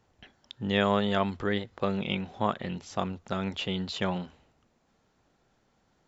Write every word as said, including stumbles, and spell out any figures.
Neo Yam Peng Yuen Hua and Sam Tan Chin Siong